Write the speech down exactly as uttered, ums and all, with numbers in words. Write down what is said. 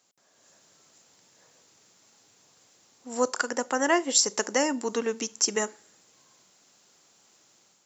вот когда понравишься тогда и буду любить тебя